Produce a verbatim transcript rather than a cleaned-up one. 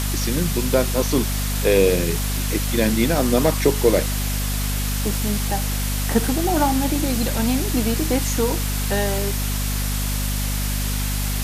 kendisinin bundan nasıl e, etkilendiğini anlamak çok kolay. Kesinlikle. Katılım oranları ile ilgili önemli bir veri de şu, e,